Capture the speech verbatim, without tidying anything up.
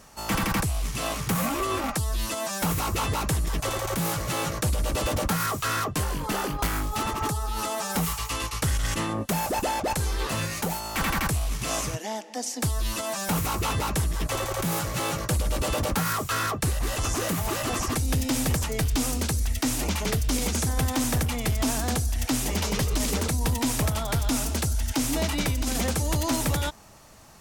तस्वीर से तू निकल के सामने आ, मेरी महबूबा, मेरी महबूबा।